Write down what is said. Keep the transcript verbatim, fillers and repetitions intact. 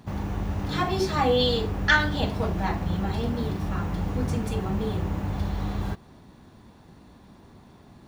ถ้าพี่ชัยอ้างเหตุผลแบบนี้มาให้มีนฟังพูดจริงๆว่ามีน